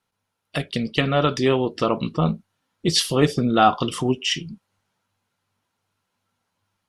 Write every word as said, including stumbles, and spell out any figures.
Akken kan ara d-yaweḍ Remḍan, itteffeɣ-iten leɛqel ɣef wučči.